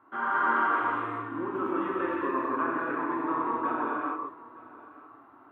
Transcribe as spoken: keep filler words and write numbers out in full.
Muchos oyentes conocerán este momento con Carlos